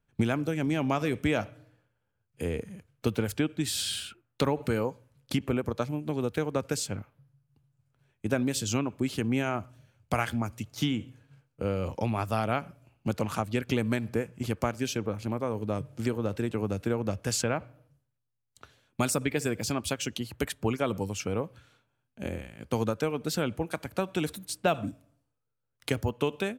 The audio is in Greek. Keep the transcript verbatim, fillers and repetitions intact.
Μιλάμε τώρα για μια ομάδα η οποία ε, το τελευταίο της τρόπαιο κύπελλο πρωτάθλημα το ογδόντα τρία ογδόντα τέσσερα. Ήταν μια σεζόν που είχε μια πραγματική ε, ομαδάρα με τον Χαβιέρ Κλεμέντε. Είχε πάρει δύο σερί πρωταθλήματα, το ογδόντα δύο ογδόντα τρία και ογδόντα τρία ογδόντα τέσσερα. Μάλιστα μπήκα στη διαδικασία να ψάξω και έχει παίξει πολύ καλό ποδόσφαιρο. Ε, το ογδόντα τρία ογδόντα τέσσερα λοιπόν κατακτά το τελευταίο της double. Και από τότε